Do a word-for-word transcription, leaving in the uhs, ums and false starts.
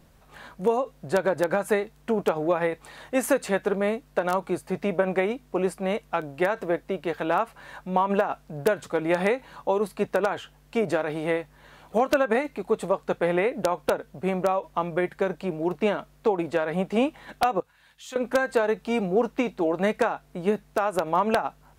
वह जगह जगह से टूटा हुआ है। इस क्षेत्र में तनाव की स्थिति बन गई। पुलिस ने अज्ञात व्यक्ति के खिलाफ मामला दर्ज कर लिया है और उसकी तलाश की जा रही है। गौरतलब है कि कुछ वक्त पहले डॉक्टर भीमराव अंबेडकर की मूर्तियां तोड़ी जा रही थीं। अब शंकराचार्य की मूर्ति तोड़ने का यह ताजा मामला